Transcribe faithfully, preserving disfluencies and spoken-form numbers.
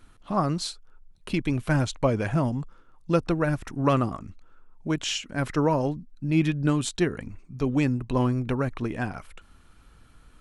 Hans, keeping fast by the helm, let the raft run on, which, after all, needed no steering, the wind blowing directly aft.